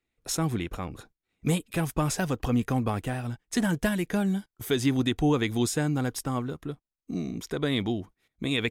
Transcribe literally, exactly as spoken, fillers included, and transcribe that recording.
sans vous les prendre. Mais quand vous pensez à votre premier compte bancaire, tu sais, dans le temps à l'école, là, vous faisiez vos dépôts avec vos scènes dans la petite enveloppe. Là. Hum, c'était bien beau. Mais avec